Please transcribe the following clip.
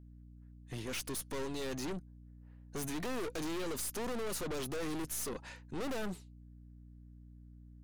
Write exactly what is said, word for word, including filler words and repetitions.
Я что, спал не один? Сдвигаю одеяло в сторону, освобождая лицо. Ну да.